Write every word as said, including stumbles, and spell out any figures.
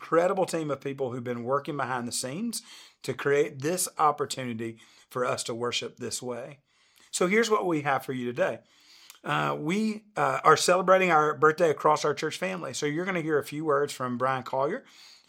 incredible team of people who've been working behind the scenes to create this opportunity for us to worship this way. So here's what we have for you today. Uh, we uh, are celebrating our birthday across our church family. So you're going to hear a few words from Brian Collier.